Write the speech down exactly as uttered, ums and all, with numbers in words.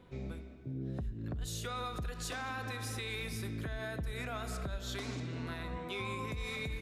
Нема що втрачати, всі секрети розкажи мені.